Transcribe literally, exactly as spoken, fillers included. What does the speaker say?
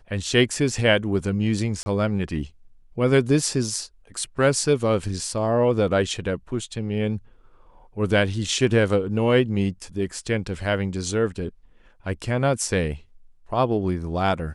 and shakes his head with amusing solemnity. Whether this is expressive of his sorrow that I should have pushed him in, or that he should have annoyed me to the extent of having deserved it, I cannot say. Probably the latter.